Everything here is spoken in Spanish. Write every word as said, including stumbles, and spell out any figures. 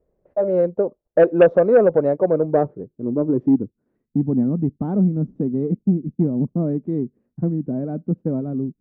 El- los sonidos los ponían como en un bafle, en un baflecito. Y ponían los disparos y no sé qué. Y, y vamos a ver que a mitad del acto se va la luz.